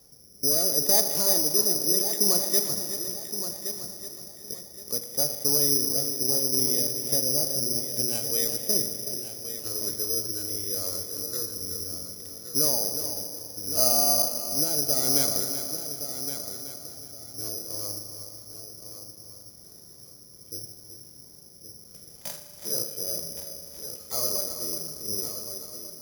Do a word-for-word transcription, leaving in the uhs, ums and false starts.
Well, at that time, it didn't make too much difference. But that's the way that's the way we uh, set it up, and it's been that way ever since. In other words, there wasn't any uh, conservative. Uh, no, uh, not as I remember. Not as I remember. No. Um, okay. Yes. Uh, I would like the English.